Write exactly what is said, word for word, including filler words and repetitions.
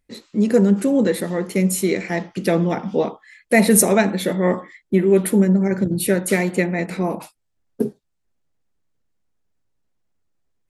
你可能中午的时候天气还比较暖和，但是早晚的时候，你如果出门的话，可能需要加一件外套。